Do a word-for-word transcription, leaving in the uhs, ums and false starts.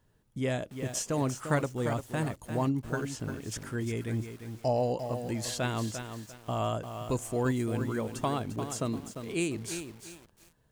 Yet, Yet it's still it's incredibly, still incredibly authentic. authentic. One person, One person is creating, creating all, all of these sounds, sounds uh, uh, before you in real time with some aids. aids.